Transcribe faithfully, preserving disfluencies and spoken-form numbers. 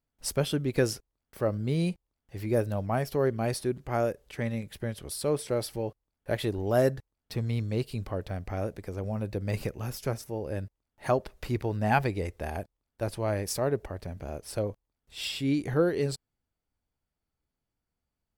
especially because from me, if you guys know my story, my student pilot training experience was so stressful. It actually led to me making part-time pilot because I wanted to make it less stressful and help people navigate that. That's why I started part-time pilot. So she, her is